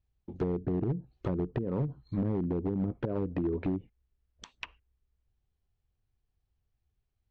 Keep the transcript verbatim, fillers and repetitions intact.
bedo pa lutino ma i lobo ma pe odiogi.